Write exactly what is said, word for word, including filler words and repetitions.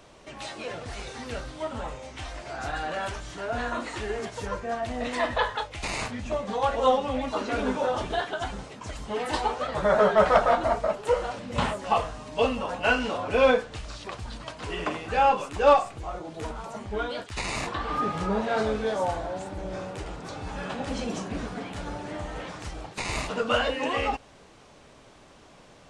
유치원 병아리. 어, 나 오늘 오늘 지금 이거. 한 번 난 너를 시작 먼저. 아이고 뭐 고양이. 이만이 아니세요. 말을